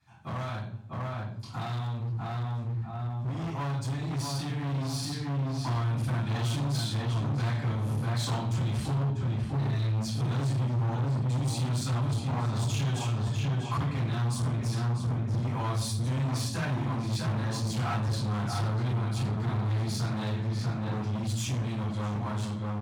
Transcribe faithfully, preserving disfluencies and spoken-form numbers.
Alright, alright. Um, um, um, we are doing a series, series on foundations on the back of back Psalm twenty-four, twenty-four. And for those of you who do see yourself as part of this church, church quick announcement, announcement. We are doing a study on these foundations throughout this month. So I really want you to come every Sunday, every Sunday, please tune in or go and watch.